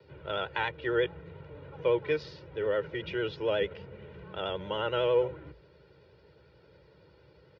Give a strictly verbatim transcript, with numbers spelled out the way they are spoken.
uh, accurate focus. There are features like uh, mono